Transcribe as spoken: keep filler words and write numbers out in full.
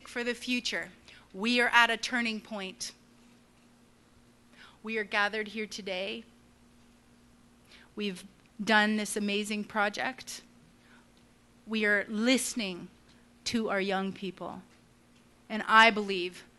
for the future. We are at a turning point. We are gathered here today. We've done this amazing project. We are listening to our young people. And I believe